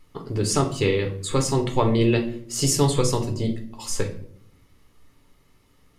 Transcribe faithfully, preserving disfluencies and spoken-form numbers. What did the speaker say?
de Saint-Pierre, soixante-trois mille six cent soixante-dix Orçay